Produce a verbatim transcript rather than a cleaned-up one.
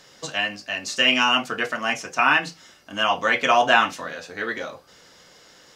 and, and staying on them for different lengths of times, and then I'll break it all down for you. So here we go.